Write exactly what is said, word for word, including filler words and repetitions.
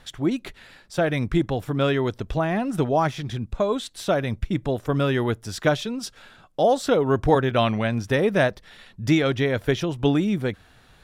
Next week, citing people familiar with the plans, the Washington Post, citing people familiar with discussions, also reported on Wednesday that D O J officials believe a